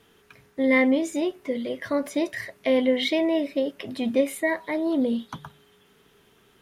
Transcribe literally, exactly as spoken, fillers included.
La musique de l'écran titre est le générique du dessin animé.